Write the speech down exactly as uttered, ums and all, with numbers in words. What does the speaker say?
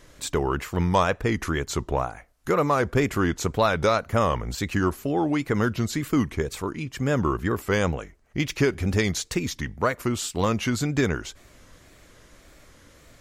Storage from My Patriot Supply. Go to my patriot supply dot com and secure four-week emergency food kits for each member of your family. Each kit contains tasty breakfasts, lunches, and dinners.